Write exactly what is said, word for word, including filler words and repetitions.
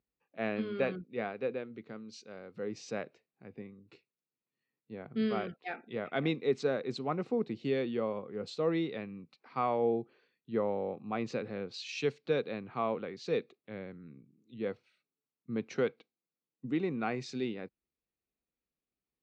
and that Mm. yeah that then becomes uh, very sad, I think. Yeah, Mm. but Yeah. yeah, I mean, it's uh, it's wonderful to hear your your story and how your mindset has shifted, and how, like I said, um, you have matured really nicely. I